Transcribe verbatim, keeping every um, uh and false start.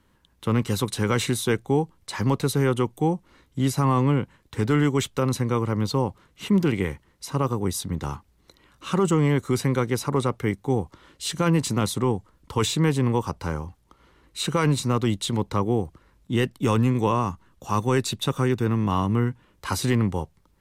저는 계속 제가 실수했고 잘못해서 헤어졌고 이 상황을 되돌리고 싶다는 생각을 하면서 힘들게 살아가고 있습니다. 하루 종일 그 생각에 사로잡혀 있고 시간이 지날수록 더 심해지는 것 같아요. 시간이 지나도 잊지 못하고 옛 연인과 과거에 집착하게 되는 마음을 다스리는 법,